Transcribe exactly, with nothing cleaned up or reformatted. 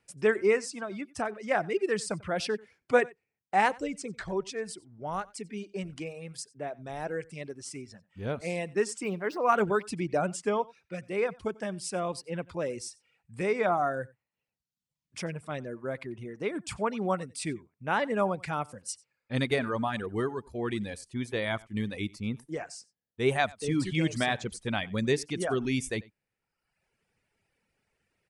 there is, you know, you talk about, yeah, maybe there's some pressure, but athletes and coaches want to be in games that matter at the end of the season. Yes. And this team, there's a lot of work to be done still, but they have put themselves in a place. They are I'm trying to find their record here. They are twenty-one and two, nine and oh in conference. And again, reminder, we're recording this Tuesday afternoon, the eighteenth. Yes. They have two, they have two huge matchups tonight. When this gets yeah. released, they